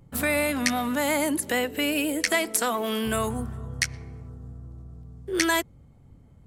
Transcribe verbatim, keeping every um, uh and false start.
Every moment, baby, they don't know. Night